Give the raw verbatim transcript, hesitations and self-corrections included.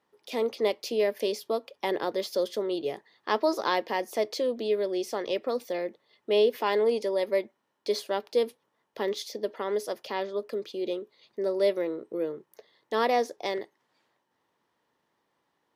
can connect to your Facebook and other social media. Apple's iPad, set to be released on April third, may finally deliver disruptive punch to the promise of casual computing in the living room. Not as an